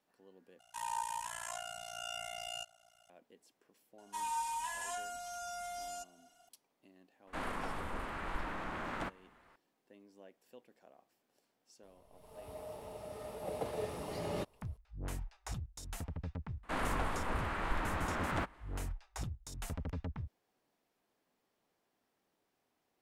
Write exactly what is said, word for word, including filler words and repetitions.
a little bit about its performance editor um, and how to play things like the filter cutoff. So I'll play